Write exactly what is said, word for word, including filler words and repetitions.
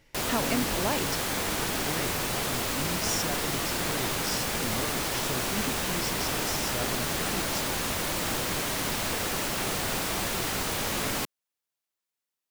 How impolite. Great. These seven traits emerge. So think of these as seven traits.